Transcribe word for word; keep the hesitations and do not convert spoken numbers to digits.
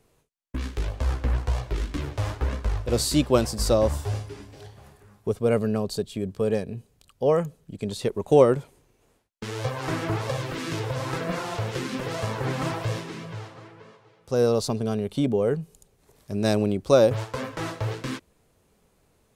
It'll sequence itself with whatever notes that you would put in. Or you can just hit record. Play a little something on your keyboard, and then when you play,